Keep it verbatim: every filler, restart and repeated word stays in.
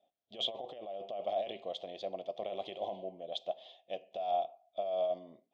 jos on kokeillaan jotain vähän erikoista, niin semmoinen todellakin on mun mielestä, että ähm,